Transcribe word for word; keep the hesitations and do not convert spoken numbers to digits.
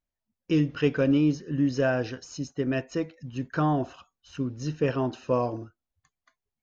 Il préconise l'usage systématique du camphre sous différentes formes.